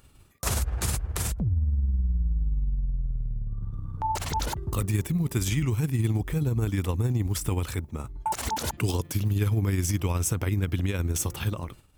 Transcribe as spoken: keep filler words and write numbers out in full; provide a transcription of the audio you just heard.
قد يتم تسجيل هذه المكالمة لضمان مستوى الخدمة. تغطي المياه ما يزيد عن سبعين بالمئة من سطح الأرض.